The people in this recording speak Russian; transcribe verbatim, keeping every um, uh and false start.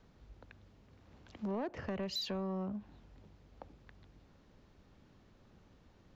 вот хорошо